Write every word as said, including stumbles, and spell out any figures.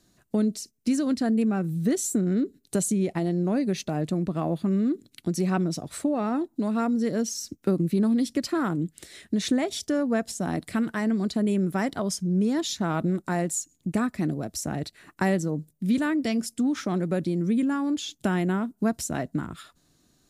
Und diese Unternehmer wissen, dass sie eine Neugestaltung brauchen und sie haben es auch vor, nur haben sie es irgendwie noch nicht getan. Eine schlechte Website kann einem Unternehmen weitaus mehr schaden als gar keine Website. Also, wie lange denkst du schon über den Relaunch deiner Website nach?